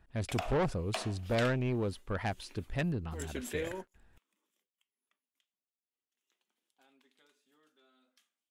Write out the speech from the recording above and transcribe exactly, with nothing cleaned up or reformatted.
As to Porthos, his barony was perhaps dependent on that affair.